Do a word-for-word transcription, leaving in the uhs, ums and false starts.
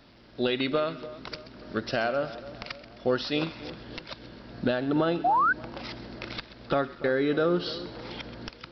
Ladybug, Rattata, Horsey, Magnemite, Dark Gyarados,